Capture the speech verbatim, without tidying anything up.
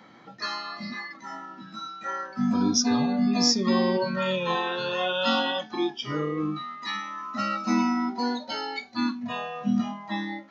Плескались волны причуд.